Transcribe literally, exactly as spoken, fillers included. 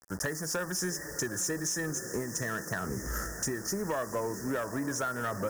transportation services to the citizens in Tarrant County. To achieve our goals, we are redesigning our budget